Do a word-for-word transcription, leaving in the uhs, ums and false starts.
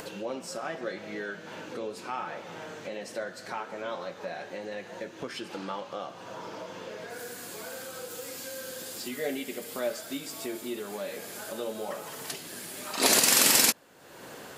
One side right here goes high, and it starts cocking out like that, and then it, it pushes the mount up. So you're going to need to compress these two either way, a little more.